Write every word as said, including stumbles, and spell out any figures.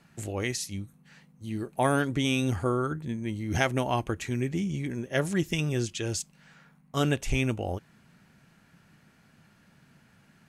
voice. You you aren't being heard. You have no opportunity. You, everything is just unattainable.